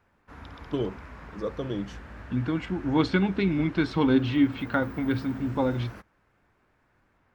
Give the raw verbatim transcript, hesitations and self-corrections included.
Tô, exatamente. Então, tipo, você não tem muito esse rolê de ficar conversando com um colega de